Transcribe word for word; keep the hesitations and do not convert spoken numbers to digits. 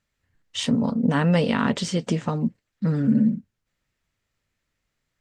什么南美啊这些地方，嗯，